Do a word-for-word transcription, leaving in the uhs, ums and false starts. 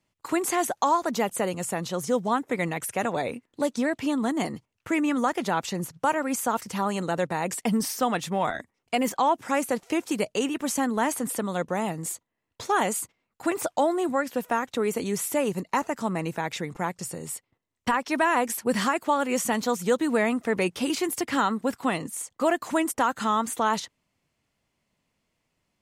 Quince has all the jet-setting essentials you'll want for your next getaway, like European linen, premium luggage options, buttery soft Italian leather bags, and so much more. And is all priced at fifty to eighty percent less than similar brands. Plus, Quince only works with factories that use safe and ethical manufacturing practices. Pack your bags with high-quality essentials you'll be wearing for vacations to come with Quince. Go to quince dot com slash